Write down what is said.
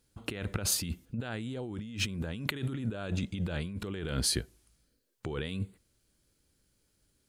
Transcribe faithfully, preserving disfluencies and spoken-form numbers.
quer para si. Daí a origem da incredulidade e da intolerância. Porém,